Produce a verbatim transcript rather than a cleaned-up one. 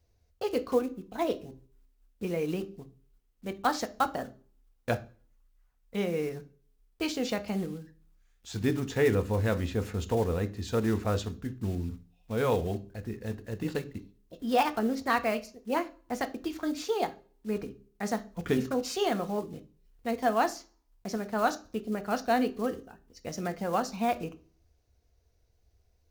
Ikke kun i bredden eller i længden, men også opad. Ja. Øh, det synes jeg kan noget. Så det du taler for her, hvis jeg forstår det rigtigt, så er det jo faktisk at bygge nogle højere rum. Er det, er, er det rigtigt? Ja, og nu snakker jeg ikke... Ja, altså differentiere med det. Altså okay. differentiere med rummene. Man kan jo også... Altså man kan også, det kan, man kan også gøre det i gulvet faktisk. Altså man kan jo også have et...